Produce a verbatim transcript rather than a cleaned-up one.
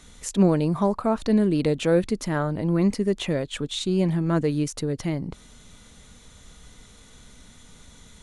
Next morning, Holcroft and Alida drove to town and went to the church which she and her mother used to attend.